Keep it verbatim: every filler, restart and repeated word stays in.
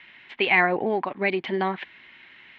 The Arrow all got ready to laugh.